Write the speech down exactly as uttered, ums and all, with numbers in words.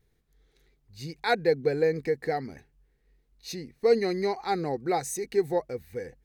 Dzi aɖe gbe le ŋkekea me, tsi ƒe nyɔnyɔ anɔ blaasiekɛ-vɔ-eve.